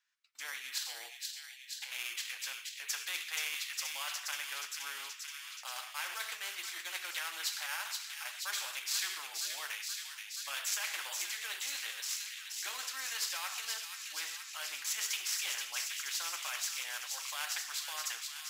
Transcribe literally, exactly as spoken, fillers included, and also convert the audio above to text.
very useful page. It's a it's a big page. It's a lot to kind of go through. Uh, I recommend if you're going to go down this path, I, first of all, I think it's super rewarding. But second of all, if you're going to do this, go through this document with an existing skin, like the Pure Sonified skin or Classic Responsive,